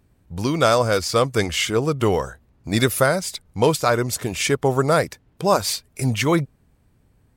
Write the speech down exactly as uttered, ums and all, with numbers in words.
Blue Nile has something she'll adore. Need it fast? Most items can ship overnight. Plus, enjoy